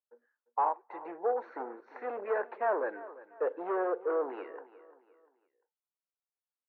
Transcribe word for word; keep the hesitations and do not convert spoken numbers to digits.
after divorcing Sylvia Callan a year earlier.